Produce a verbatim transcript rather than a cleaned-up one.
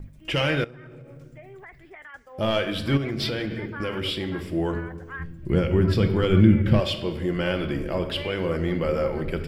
China uh, is doing something never seen before. It's like we're at a new cusp of humanity. I'll explain what I mean by that when we get to